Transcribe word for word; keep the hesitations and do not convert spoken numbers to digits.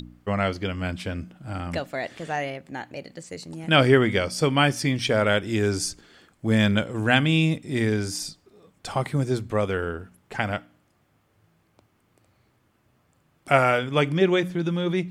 one I was going to mention. Um, go for it, because I have not made a decision yet. No, here we go. So my scene shout out is when Remy is talking with his brother kind of uh, like midway through the movie.